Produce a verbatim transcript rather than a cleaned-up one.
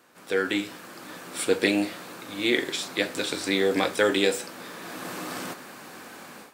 thirty flipping years. Yep, this is the year of my thirtieth